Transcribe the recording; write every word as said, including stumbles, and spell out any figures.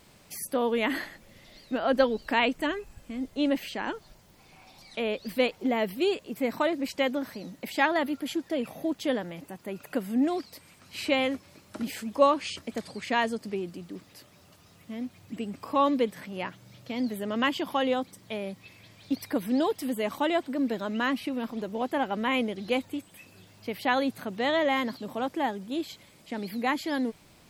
היסטוריה מאוד ארוכה איתם, כן? אם אפשר. ולהביא, זה יכול להיות בשתי דרכים. אפשר להביא פשוט את האיכות של המטה, את ההתכוונות של לפגוש את התחושה הזאת בידידות. כן? במקום בדחייה. כן? וזה ממש יכול להיות אה, התכוונות, וזה יכול להיות גם ברמה, שוב, אנחנו מדברות על הרמה האנרגטית, שאפשר להתחבר אליה, אנחנו יכולות להרגיש שהמפגש שלנו